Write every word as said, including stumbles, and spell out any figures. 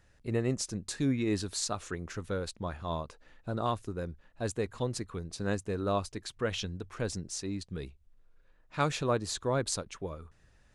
In an instant, two years of suffering traversed my heart, and after them, as their consequence and as their last expression, the present seized me. How shall I describe such woe?